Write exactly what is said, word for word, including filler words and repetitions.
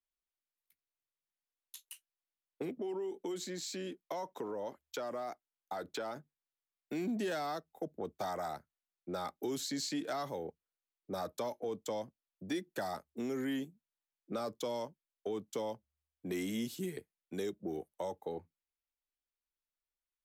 Mkpụrụ osisi okra chara acha ndị a kụpụtara na osisi ahụ na-atọ ụtọ dị ka nri na-atọ ụtọ n'ehihie na-ekpo ọkụ.